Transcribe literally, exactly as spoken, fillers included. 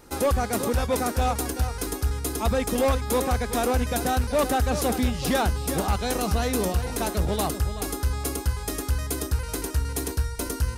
بۆ کاکە خولە بۆ کاکە عەبەی کڵۆک بۆ کاکە کاروانی کەتان بۆ کاکە سەفینجیان بۆ ئاغای ڕەزایی و کاکە غوڵام